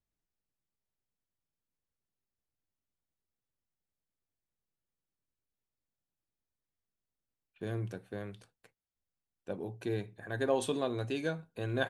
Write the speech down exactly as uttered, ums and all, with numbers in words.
فهمتك فهمتك. طب اوكي، احنا كده وصلنا لنتيجة ان